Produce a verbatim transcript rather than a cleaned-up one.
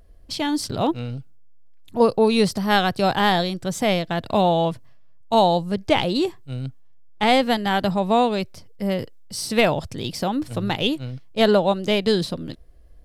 känslor. Mm. Och, och just det här att jag är intresserad av, av dig. Mm. Även när det har varit eh, svårt liksom för mm. mig. Mm. Eller om det är du som